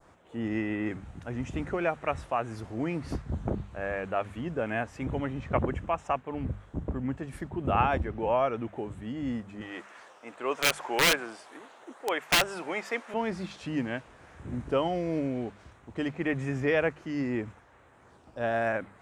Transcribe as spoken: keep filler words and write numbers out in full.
que a gente tem que olhar para as fases ruins é, da vida, né? Assim como a gente acabou de passar por, um, por muita dificuldade agora, do Covid, entre outras coisas. E, pô, e fases ruins sempre vão existir, né? Então, o que ele queria dizer era que é,